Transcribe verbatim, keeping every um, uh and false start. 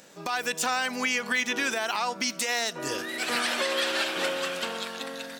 By the time we agree to do that, I'll be dead.